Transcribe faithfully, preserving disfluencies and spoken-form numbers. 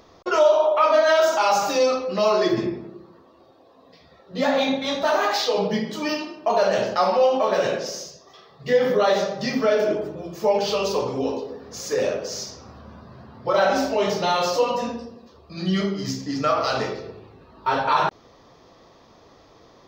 Though organisms are still non-living, their interaction between organisms, among organisms, gave rise, give rise to functions of the what? Cells. But at this point now, something new is, is now added. And added.